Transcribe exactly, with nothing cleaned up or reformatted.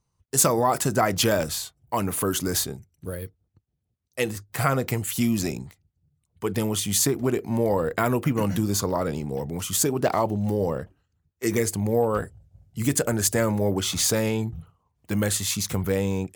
it's a lot to digest on the first listen. Right. And it's kind of confusing. But then once you sit with it more, I know people don't do this a lot anymore, but once you sit with the album more, it gets more, you get to understand more what she's saying, the message she's conveying,